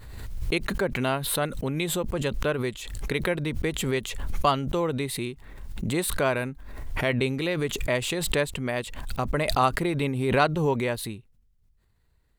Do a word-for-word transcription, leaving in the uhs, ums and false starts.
ਇੱਕ ਘਟਨਾ ਸੰਨ ਉੱਨੀ ਸੌ ਪਝੱਤਰ ਵਿੱਚ ਕ੍ਰਿਕਟ ਦੀ ਪਿੱਚ ਵਿੱਚ ਭੰਨ-ਤੋੜ ਦੀ ਸੀ, ਜਿਸ ਕਾਰਨ ਹੈਡਿੰਗਲੇ ਵਿੱਚ ਐਸ਼ੇਜ਼ ਟੈਸਟ ਮੈਚ ਆਪਣੇ ਆਖਰੀ ਦਿਨ ਹੀ ਰੱਦ ਹੋ ਗਿਆ ਸੀ।